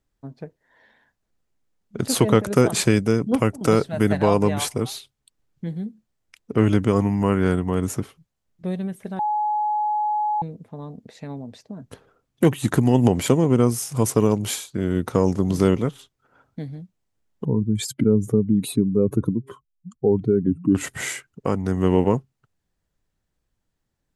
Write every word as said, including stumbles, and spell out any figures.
Çok, Evet, çok sokakta enteresan. şeyde parkta Nasılmış beni mesela bir anda? bağlamışlar. Hı hı. Öyle bir anım var yani maalesef. Böyle mesela falan bir şey olmamış değil mi? Yok, yıkım olmamış ama biraz hasar almış e, Hı kaldığımız hı. evler. Hı hı. Orada işte biraz daha bir iki yıl daha takılıp oraya gö- göçmüş annem ve babam.